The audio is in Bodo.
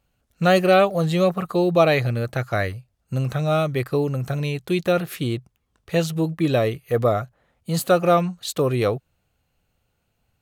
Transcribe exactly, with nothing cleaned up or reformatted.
नायग्रा अनजिमाफोरखौ बारायहोनो थाखाय, नोंथाङा बेखौ नोंथांनि टुइटार फीड, फेसबुक बिलाय एबा इंस्टाग्राम स्टोरियाव